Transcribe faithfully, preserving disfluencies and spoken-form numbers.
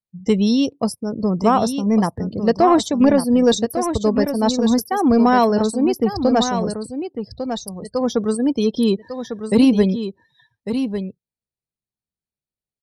Дві основ... ну, два Дві основні основ... напрямки. Для того, щоб ми розуміли, що це сподобається нашим гостям, ми мали розуміти, хто наші гості. Для того, щоб розуміти, який рівень